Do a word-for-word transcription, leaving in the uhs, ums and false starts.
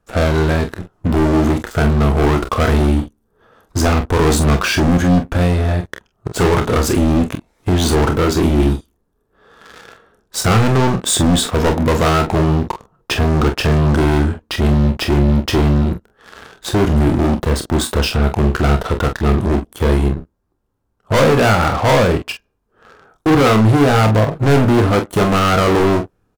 Felleg, búvik fenn a holdkaréj, záporoznak sűrű pelyhek, zord az ég és zord az éj. Szánon szűzhavakba vágunk, cseng a csengő, csin, csin, csin. Szörnyű út ez pusztaságunk láthatatlan útjain. Hajrá, hajts! Uram, hiába nem bírhatja már a ló,